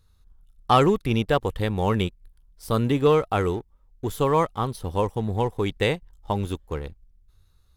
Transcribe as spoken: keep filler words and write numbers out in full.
আৰু তিনিটা পথে মৰ্নিক চণ্ডীগড় আৰু ওচৰৰ আন চহৰসমূহৰ সৈতে সংযোগ কৰে।